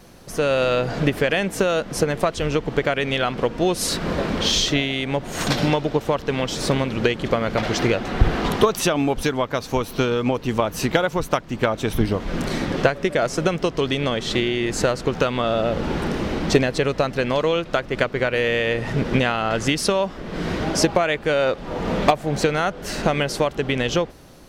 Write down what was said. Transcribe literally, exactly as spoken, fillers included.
Să diferență, să ne facem jocul pe care ni l-am propus și mă, mă bucur foarte mult și sunt mândru de echipa mea că am câștigat. Toți am observat că ați fost motivați. Care a fost tactica acestui joc? Tactica? Să dăm totul din noi și să ascultăm ce ne-a cerut antrenorul, tactica pe care ne-a zis-o. Se pare că a funcționat, a mers foarte bine joc.